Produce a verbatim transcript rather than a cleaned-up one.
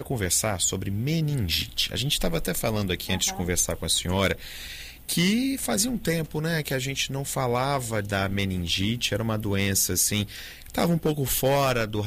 conversar sobre meningite. A gente estava até falando aqui antes uhum. de conversar com a senhora que fazia um tempo, né, que a gente não falava da meningite, era uma doença assim, que estava um pouco fora do